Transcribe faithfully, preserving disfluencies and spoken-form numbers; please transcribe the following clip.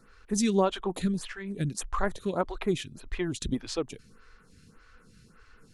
Physiological chemistry and its practical applications appears to be the subject.